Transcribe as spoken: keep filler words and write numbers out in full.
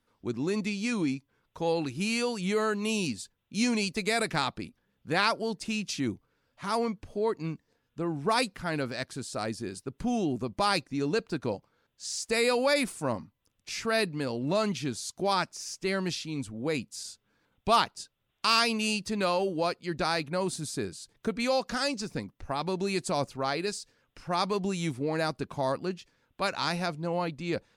with Linda Huey called Heal Your Knees. You need to get a copy. That will teach you how important the right kind of exercise is. The pool, the bike, the elliptical. Stay away from treadmill, lunges, squats, stair machines, weights. But I need to know what your diagnosis is. Could be all kinds of things. Probably it's arthritis. Probably you've worn out the cartilage. But I have no idea.